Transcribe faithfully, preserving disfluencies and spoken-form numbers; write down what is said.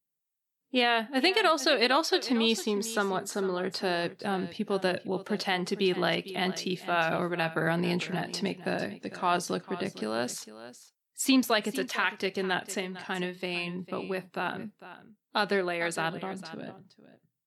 Yeah, I think yeah, it also it also to me seems somewhat similar to um, people that will pretend to be like Antifa or whatever on the internet to make the, the cause look ridiculous. Seems like it's a tactic in that same kind of vein, but with um, other layers added onto it.